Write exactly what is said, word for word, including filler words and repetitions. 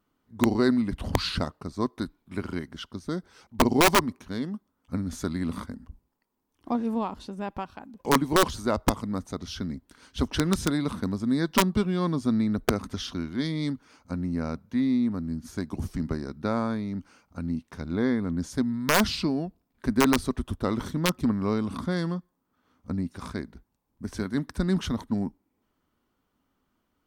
גורם לתחושה כזאת, לרגש כזה. ברוב המקרים אני מנסה להילחם. או לברוח, שזה הפחד. או לברוח, שזה הפחד מהצד השני. עכשיו, כשאני מנסה להילחם, אז אני אהיה ג'ון בריון, אז אני אנפח את השרירים, אני יעדים, אני אנסה גרופים בידיים, אני אקלל, אני אעשה משהו כדי לעשות את אותה לחימה, כי אם אני לא אלחם, אני אכחד. בצעדים קטנים, כשאנחנו